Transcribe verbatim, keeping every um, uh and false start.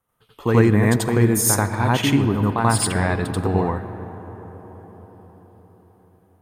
Played an antiquated shakuhachi with no plaster added to the bore.